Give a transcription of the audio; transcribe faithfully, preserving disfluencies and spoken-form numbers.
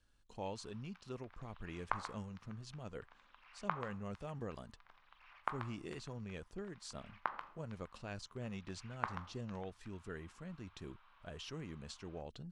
calls a neat little property of his own from his mother, somewhere in Northumberland. For he is only a third son, one of a class Granny does not in general feel very friendly to, I assure you, Mister Walton.